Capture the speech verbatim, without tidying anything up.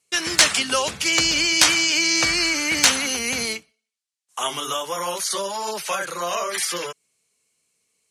I'm a lover also, fighter also.